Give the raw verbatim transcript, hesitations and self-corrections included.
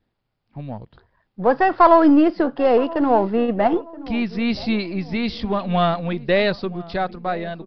Romualdo. Você falou o início o que aí que eu não ouvi bem? Que existe, existe uma, uma, uma ideia sobre o teatro baiano